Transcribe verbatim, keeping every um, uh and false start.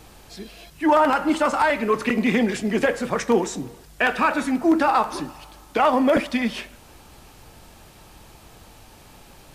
Juan hat nicht aus Eigennutz gegen die himmlischen Gesetze verstoßen. Er tat es in guter Absicht. Darum möchte ich